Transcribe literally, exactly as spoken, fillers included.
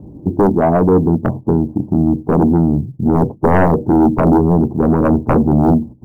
e pesada, bem bastante, com histórias de um, de um expert italiano que vai morar nos Estados Unidos.